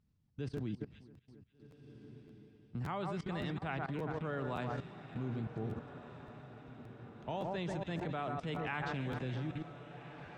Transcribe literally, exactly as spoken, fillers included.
this week? And how is this going to impact your prayer life moving forward? All things to think about and take action with as you